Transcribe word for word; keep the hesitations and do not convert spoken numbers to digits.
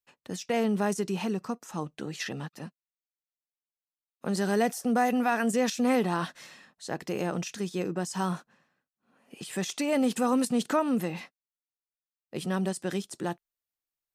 das stellenweise die helle Kopfhaut durchschimmerte. »Unsere letzten beiden waren sehr schnell da«, sagte er und strich ihr übers Haar. »Ich verstehe nicht, warum es nicht kommen will.« Ich nahm das Berichtsblatt